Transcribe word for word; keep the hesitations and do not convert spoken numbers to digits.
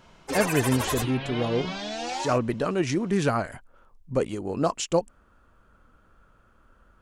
Everything, said he to Raoul, shall be done as you desire, but you will not stop